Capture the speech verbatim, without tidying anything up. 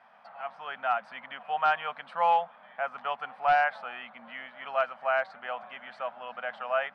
Absolutely not. So you can do full manual control, has the built-in flash, so you can use utilize a flash to be able to give yourself a little bit extra light.